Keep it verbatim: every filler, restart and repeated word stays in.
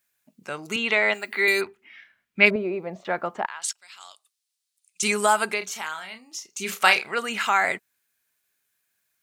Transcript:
the leader in the group. Maybe you even struggle to ask for help. Do you love a good challenge? Do you fight really hard?